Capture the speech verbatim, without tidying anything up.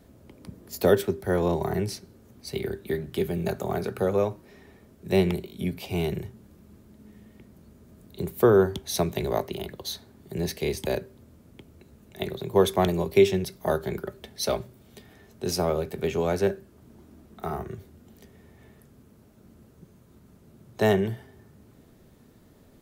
It starts with parallel lines. Say you're, you're given that the lines are parallel. Then you can infer something about the angles. In this case, that angles in corresponding locations are congruent. So this is how I like to visualize it. Um, then